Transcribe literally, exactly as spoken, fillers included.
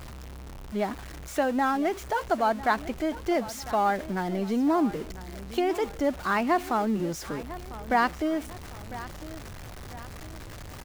Yeah. So now let's talk about practical tips for managing mom guilt. Here's a tip I have found useful. Practice